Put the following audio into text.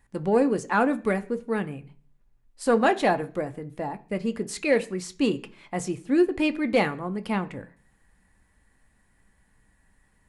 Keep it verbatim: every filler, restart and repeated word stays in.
The boy was out of breath with running. So much out of breath, in fact, that he could scarcely speak as he threw the paper down on the counter.